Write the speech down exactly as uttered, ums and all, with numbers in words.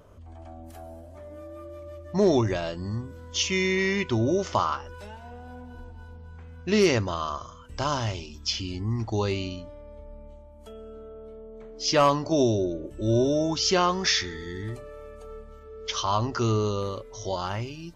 牧人驱毒返，烈马带秦归。相顾无相识，长歌怀